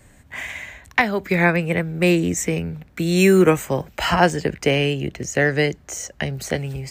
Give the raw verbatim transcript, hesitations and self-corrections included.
I hope you're having an amazing, beautiful, positive day. You deserve it. I'm sending you